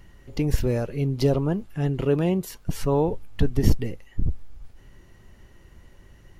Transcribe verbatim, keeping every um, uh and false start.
Writings were in German and remains so to this day.